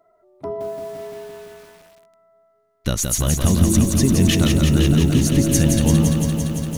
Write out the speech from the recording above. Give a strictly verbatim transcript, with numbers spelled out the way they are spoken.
Das zweitausendsiebzehn entstandene Logistikzentrum